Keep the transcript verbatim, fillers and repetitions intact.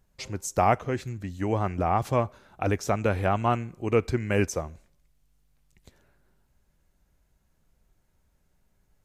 mit Starköchen wie Johann Lafer, Alexander Herrmann oder Tim Mälzer.